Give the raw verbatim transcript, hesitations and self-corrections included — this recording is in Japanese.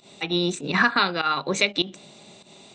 リーに母がおしゃけ